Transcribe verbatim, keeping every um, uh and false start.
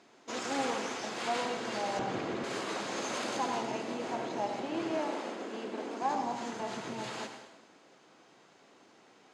Самые дорогие хорошие отели, и проживаем можно даже вместе.